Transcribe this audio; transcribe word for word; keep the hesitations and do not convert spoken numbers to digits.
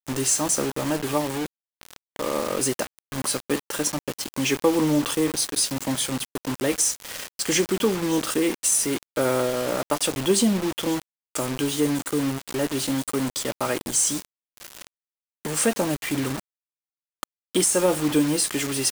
dessin, ça vous permet de voir vos euh, états. Donc ça peut être très sympathique. Mais je ne vais pas vous le montrer parce que c'est une fonction un petit peu complexe. Ce que je vais plutôt vous montrer, c'est euh, à partir du deuxième bouton, enfin deuxième icône, la deuxième icône qui apparaît ici, vous faites un appui long et ça va vous donner ce que je vous explique.